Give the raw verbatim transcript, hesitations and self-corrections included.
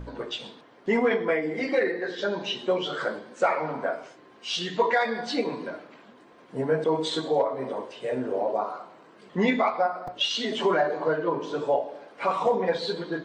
不清，因为每一个人的身体都是很脏的，洗不干净的。你们都吃过那种田螺吧？你把它吸出来这块肉之后，它后面是不是